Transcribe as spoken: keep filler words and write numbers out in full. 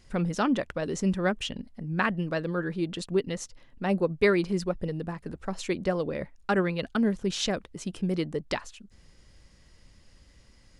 From his object by this interruption, and maddened by the murder he had just witnessed, Magua buried his weapon in the back of the prostrate Delaware, uttering an unearthly shout as he committed the dastardly